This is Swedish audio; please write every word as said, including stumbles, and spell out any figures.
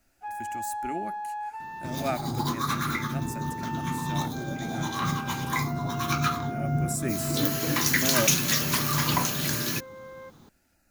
förstå språk och även på ett mer infinat sätt kan matcha odlingar. Ja, precis.